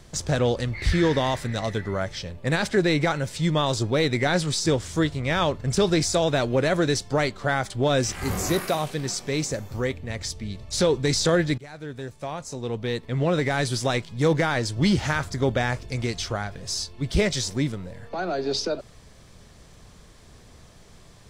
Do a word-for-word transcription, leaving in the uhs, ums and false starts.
pedal and peeled off in the other direction. And after they had gotten a few miles away, the guys were still freaking out until they saw that whatever this bright craft was, it zipped off into space at breakneck speed. So they started to gather their thoughts a little bit, and one of the guys was like, yo guys, we have to go back and get Travis. We can't just leave him there. Finally, I just said,